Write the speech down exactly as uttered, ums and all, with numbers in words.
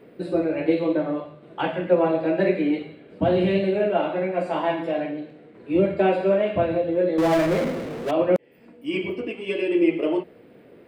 రెడీగా ఉంటారో అటువంటి వాళ్ళకందరికీ పదిహేను వేలు అదనంగా సహాయం చేయాలని, యూనిట్ కాస్ట్లోనే పదిహేను వేలు ఇవ్వాలని గవర్నమెంట్. ఈ గుర్తు ఇవ్వలేని మీ ప్రభుత్వం